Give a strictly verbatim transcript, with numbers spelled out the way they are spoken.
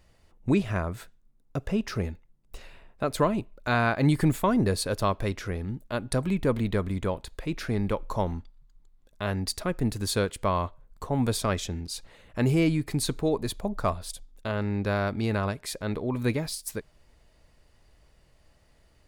we have a Patreon. That's right, uh, and you can find us at our Patreon at w w w dot patreon dot com and type into the search bar Conversations, and here you can support this podcast and uh, me and Alex and all of the guests that